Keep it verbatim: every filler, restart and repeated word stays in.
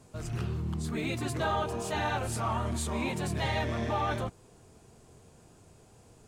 Sweetest notes and shadow songs, sweetest name immortal.